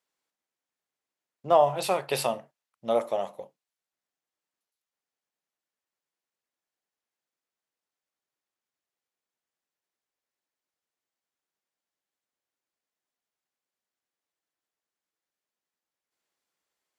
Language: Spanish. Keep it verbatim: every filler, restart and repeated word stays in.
No, ¿esos qué son? No los conozco.